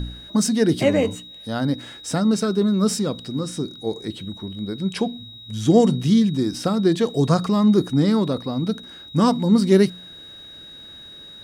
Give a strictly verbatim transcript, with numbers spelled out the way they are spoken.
Yapması gerekir evet. onu. Yani sen mesela demin nasıl yaptın, nasıl o ekibi kurdun dedin. Çok zor değildi. Sadece odaklandık. Neye odaklandık? Ne yapmamız gerek?